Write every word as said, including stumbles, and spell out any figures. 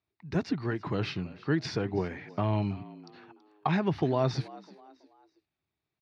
That's a great question. Great segue. Um, I have a philosophy.